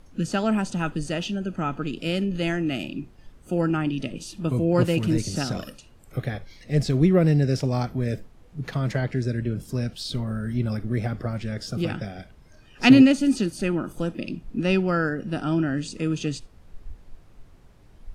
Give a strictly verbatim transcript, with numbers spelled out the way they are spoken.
The seller has to have possession of the property in their name for ninety days before, before they, can, they can sell, sell it. it. Okay. And so we run into this a lot with contractors that are doing flips or, you know, like rehab projects, stuff yeah. like that. So, and in this instance, they weren't flipping. They were the owners. It was just